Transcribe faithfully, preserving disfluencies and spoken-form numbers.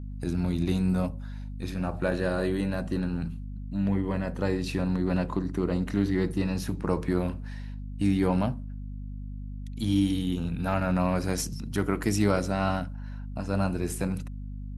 es muy lindo, es una playa divina, tienen muy buena tradición, muy buena cultura, inclusive tienen su propio idioma. Y no, no, no, o sea, es- yo creo que si vas a, a San Andrés, ten-